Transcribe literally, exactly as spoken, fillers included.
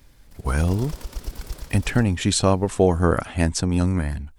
Well? And turning, she saw before her a handsome young man,